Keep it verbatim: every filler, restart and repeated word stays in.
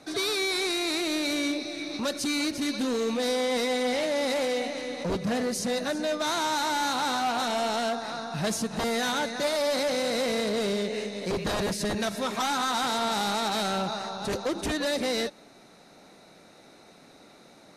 मची थी धूम उधर से अनवार हंसते आते इधर से नफहा जो उठ रहे